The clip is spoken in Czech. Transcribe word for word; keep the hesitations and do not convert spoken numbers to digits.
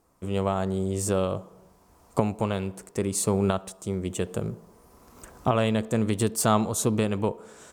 ovlivňování z komponent, které jsou nad tím widgetem. Ale jinak ten widget sám o sobě, nebo